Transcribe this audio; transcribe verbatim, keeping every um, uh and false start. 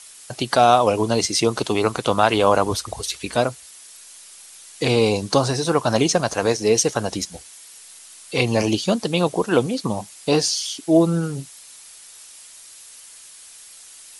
o alguna decisión que tuvieron que tomar y ahora buscan justificar. Eh, entonces eso lo canalizan a través de ese fanatismo. En la religión también ocurre lo mismo. Es un